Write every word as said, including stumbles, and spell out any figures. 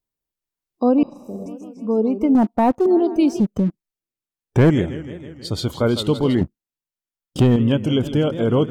Ορίστε, μπορείτε να πάτε να ρωτήσετε. Τέλεια. Σας ευχαριστώ πολύ. Και μια τελευταία ερώτηση.